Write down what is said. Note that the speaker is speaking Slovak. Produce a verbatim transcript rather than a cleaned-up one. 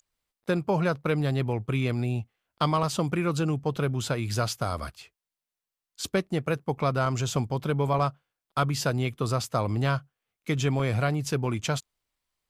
Ten pohľad pre mňa nebol príjemný a mala som prirodzenú potrebu sa ich zastávať. Spätne predpokladám, že som potrebovala, aby sa niekto zastal mňa, keďže moje hranice boli často